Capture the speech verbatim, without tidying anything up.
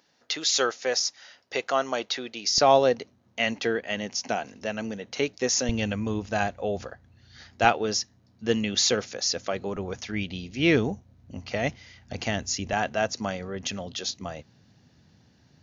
to surface, pick on my two D solid, enter, and it's done. Then I'm going to take this and I'm going to move that over. That was the new surface. If I go to a three D view, okay, I can't see that. That's my original, just my